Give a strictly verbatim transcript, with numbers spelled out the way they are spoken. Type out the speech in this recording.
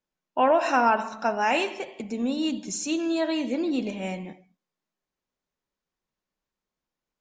Ruḥeɣ ɣer tqeḍɛit, ddem-iyi-d sin n yiɣiden yelhan.